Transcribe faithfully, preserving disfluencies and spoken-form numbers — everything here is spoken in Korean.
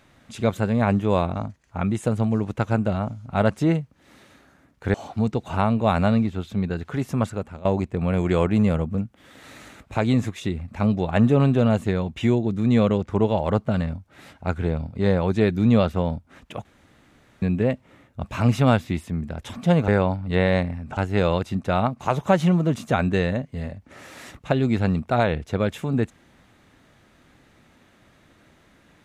지갑 사정이 안 좋아. 안 비싼 선물로 부탁한다. 알았지? 그래, 너무 또 과한 거 안 하는 게 좋습니다. 크리스마스가 다가오기 때문에 우리 어린이 여러분. 박인숙 씨, 당부, 안전운전하세요. 비 오고 눈이 얼어 도로가 얼었다네요. 아, 그래요. 예, 어제 눈이 와서 쪽 있는데 방심할 수 있습니다. 천천히 가요. 예, 가세요. 진짜. 과속하시는 분들 진짜 안 돼. 예. 팔육이사 님, 딸, 제발 추운데